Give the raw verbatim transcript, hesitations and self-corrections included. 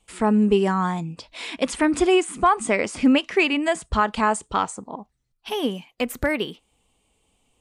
from beyond. It's from today's sponsors who make creating this podcast possible. Hey, it's Birdie.